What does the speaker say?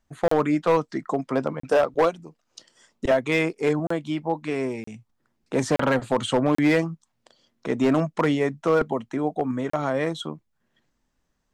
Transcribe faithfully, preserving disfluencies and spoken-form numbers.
favorito, estoy completamente de acuerdo, ya que es un equipo que, que se reforzó muy bien, que tiene un proyecto deportivo con miras a eso,